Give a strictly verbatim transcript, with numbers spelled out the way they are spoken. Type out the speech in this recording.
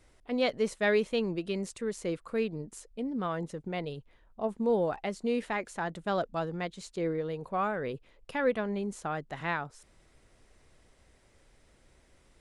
And yet this very thing begins to receive credence in the minds of many, of more as new facts are developed by the magisterial inquiry carried on inside the House.